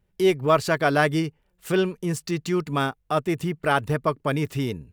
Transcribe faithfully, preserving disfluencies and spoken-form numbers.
एक वर्षका लागि फिल्म इन्स्टिट्युटमा अतिथि प्राध्यापक पनि थिइन्।